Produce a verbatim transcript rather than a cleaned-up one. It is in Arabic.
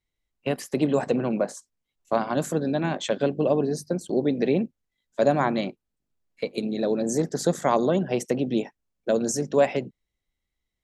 هي بتستجيب لواحده منهم بس. فهنفرض ان انا شغال بول اب ريزيستنس واوبن درين، فده معناه ان لو نزلت صفر على اللاين هيستجيب ليها، لو نزلت واحد